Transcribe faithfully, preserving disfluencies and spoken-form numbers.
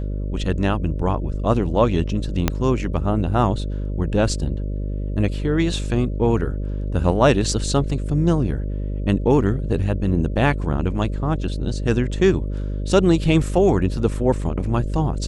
which had now been brought with other luggage into the enclosure behind the house, were destined, and a curious faint odor, the halitus of something familiar, an odor that had been in the background of my consciousness hitherto, suddenly came forward into the forefront of my thoughts.